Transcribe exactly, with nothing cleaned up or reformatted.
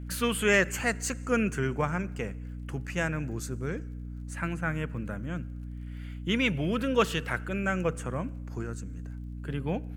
극소수의 최측근들과 함께 도피하는 모습을 상상해 본다면 이미 모든 것이 다 끝난 것처럼 보여집니다. 그리고